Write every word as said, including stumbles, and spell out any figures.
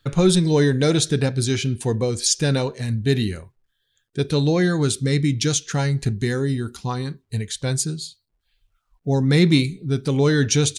Opposing lawyer noticed the deposition for both steno and video, that the lawyer was maybe just trying to bury your client in expenses, or maybe that the lawyer just